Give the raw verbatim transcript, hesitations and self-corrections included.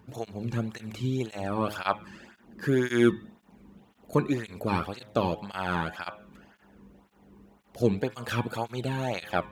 ผมผมทำเต็มที่แล้วอะครับคือคนอื่นกว่าเขาจะตอบมาครับผมไปบังคับเขาไม่ได้ครับ